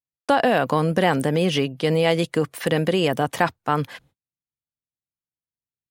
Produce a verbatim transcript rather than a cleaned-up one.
Åtta ögon brände mig i ryggen när jag gick upp för den breda trappan